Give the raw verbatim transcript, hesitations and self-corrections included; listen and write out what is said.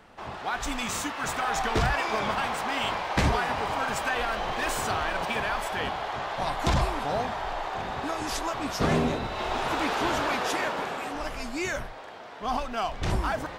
Watching these superstars go at it reminds me why I prefer to stay on this side of the announce table. Oh, come on, Cole. You know, you should let me train you. You could be cruiserweight champion in like a year. Oh, no. I've